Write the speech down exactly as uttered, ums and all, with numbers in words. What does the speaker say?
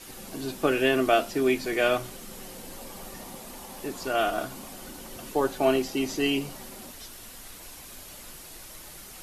I just put it in about two weeks ago. It's uh, a four twenty C C.